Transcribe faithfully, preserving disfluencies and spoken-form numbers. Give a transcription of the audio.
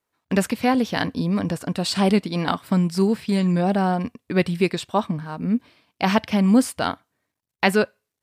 Und das Gefährliche an ihm, und das unterscheidet ihn auch von so vielen Mördern, über die wir gesprochen haben, er hat kein Muster. Also